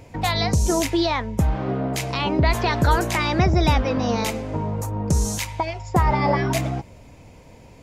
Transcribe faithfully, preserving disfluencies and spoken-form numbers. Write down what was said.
Tell us two p m and the checkout time is eleven a m Pets are allowed